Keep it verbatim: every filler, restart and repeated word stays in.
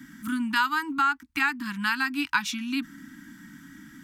वृंदावन बाग त्या धरणा लागीं आशिल्ली